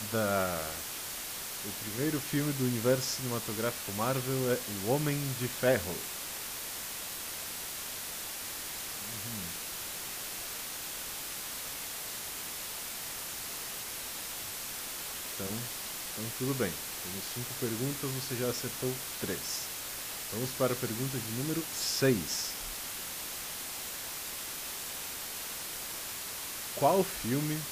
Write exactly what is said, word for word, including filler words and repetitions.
da... O primeiro filme do universo cinematográfico Marvel é O Homem de Ferro. Uhum. Então, então, tudo bem. Temos cinco perguntas, você já acertou três. Vamos para a pergunta de número seis. Qual filme